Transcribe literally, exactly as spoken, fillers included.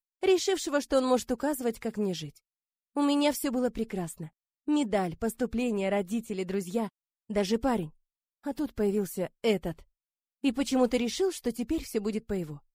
решившего, что он может указывать, как мне жить. У меня все было прекрасно. Медаль, поступление, родители, друзья, даже парень. А тут появился этот. И почему-то решил, что теперь все будет по его.